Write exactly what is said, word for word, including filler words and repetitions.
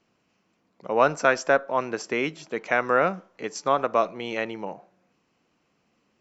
but once I step on the stage, the camera, it's not about me anymore.